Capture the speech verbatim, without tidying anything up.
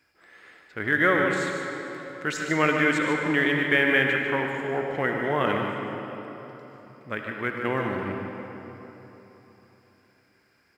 So here goes. First thing you want to do is open your Indie Band Manager Pro four point one like you would normally.